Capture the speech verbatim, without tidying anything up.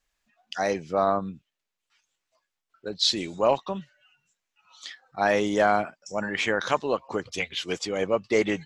I've, um, let's see, welcome. I uh, wanted to share a couple of quick things with you. I've updated